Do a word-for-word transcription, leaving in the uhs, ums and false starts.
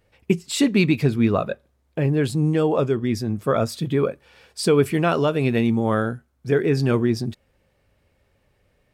It should be because we love it. And there's no other reason for us to do it. So if you're not loving it anymore, there is no reason to.